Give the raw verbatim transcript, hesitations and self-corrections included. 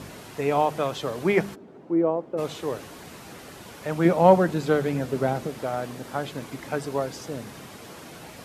They all fell short. We, we all fell short. And we all were deserving of the wrath of God and the punishment because of our sin.